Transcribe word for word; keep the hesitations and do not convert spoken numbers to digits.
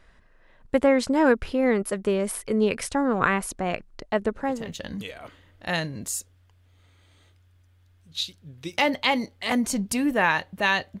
But there's no appearance of this in the external aspect of the present. Attention. Yeah. And... She, the... and and and to do that, that